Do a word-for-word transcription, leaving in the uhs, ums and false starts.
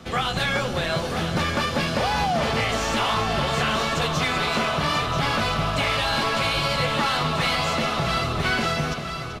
Brother Will, this song goes out to Judy, dedicated from Vince.